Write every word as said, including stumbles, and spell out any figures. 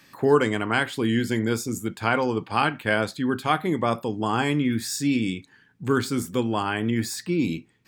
recording, and I'm actually using this as the title of the podcast, you were talking about the line you see versus the line you ski.